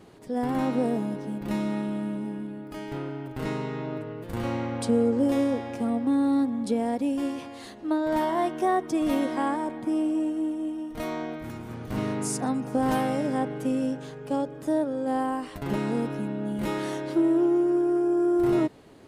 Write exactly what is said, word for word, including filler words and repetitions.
telah begini. Dulu kau menjadi malaikat di hati, sampai hati kau telah begini. uh.